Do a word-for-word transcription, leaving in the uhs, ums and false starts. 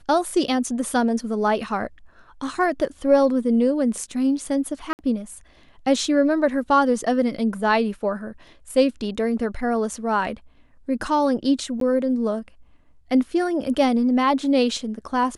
Elsie answered the summons with a light heart, a heart that thrilled with a new and strange sense of happiness, as she remembered her father's evident anxiety for her safety during their perilous ride, recalling each word and look, and feeling again in imagination the clasp